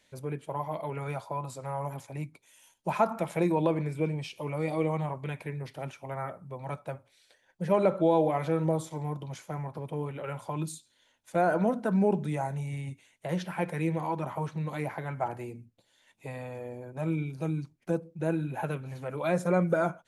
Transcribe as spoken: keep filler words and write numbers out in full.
بالنسبه لي بصراحه اولويه خالص ان انا اروح الخليج. وحتى الخليج والله بالنسبه لي مش اولويه أوي لو انا ربنا كرمني واشتغل شغلانه بمرتب. مش هقول لك واو علشان مصر برضه مش فاهم مرتباته هو القليل خالص. فمرتب مرضي يعني يعيشنا حياه كريمه اقدر احوش منه اي حاجه لبعدين. آه، ده ال ده ال ده, ده الهدف بالنسبه لي. ويا سلام بقى